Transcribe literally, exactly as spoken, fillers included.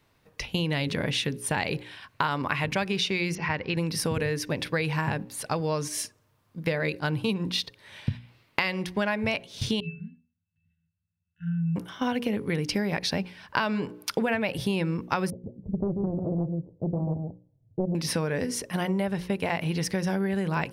teenager, I should say. Um, I had drug issues, had eating disorders, went to rehabs. I was very unhinged. And when I met him, um, oh, I get it really teary actually. Um, when I met him, I was eating disorders, and I never forget, he just goes, I really like